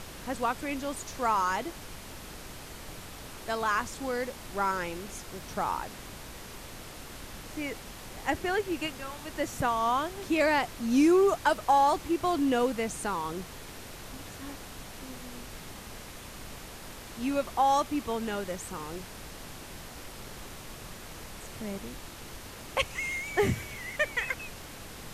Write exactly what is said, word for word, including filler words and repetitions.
has Walk Through Angels trod? The last word rhymes with trod. See, I feel like you get going with the song. Kira, you of all people know this song. You of all people know this song. It's pretty.